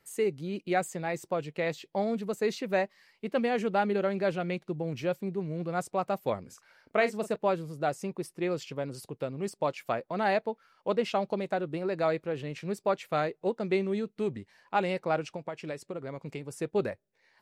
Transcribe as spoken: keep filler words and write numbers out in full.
seguir e assinar esse podcast onde você estiver e também ajudar a melhorar o engajamento do Bom Dia Fim do Mundo nas plataformas. Para isso, você pode nos dar cinco estrelas se estiver nos escutando no Spotify ou na Apple, ou deixar um comentário bem legal aí pra gente no Spotify ou também no YouTube, além, é claro, de compartilhar esse programa com quem você puder.